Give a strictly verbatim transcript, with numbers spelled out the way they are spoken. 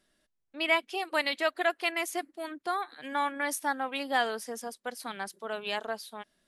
Mira que, bueno, yo creo que en ese punto no, no están obligados esas personas por obvias razones.